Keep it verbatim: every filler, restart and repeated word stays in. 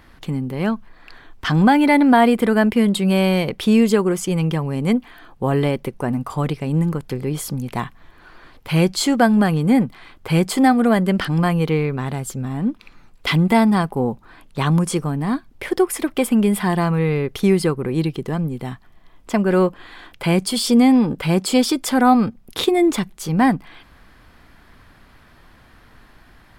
밝히는데요. 방망이라는 말이 들어간 표현 중에 비유적으로 쓰이는 경우에는 원래의 뜻과는 거리가 있는 것들도 있습니다. 대추방망이는 대추나무로 만든 방망이를 말하지만 단단하고 야무지거나 표독스럽게 생긴 사람을 비유적으로 이르기도 합니다. 참고로 대추씨는 대추의 씨처럼 키는 작지만